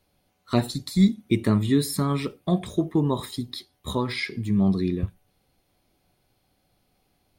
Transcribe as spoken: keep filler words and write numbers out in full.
Rafiki est un vieux singe anthropomorphique proche du mandrill.